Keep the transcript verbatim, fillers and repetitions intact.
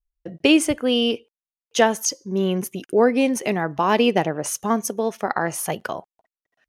basically just means the organs in our body that are responsible for our cycle.